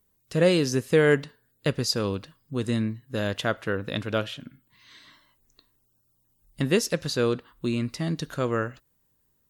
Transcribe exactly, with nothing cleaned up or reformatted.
Today is the third episode within the chapter, the introduction. In this episode, we intend to cover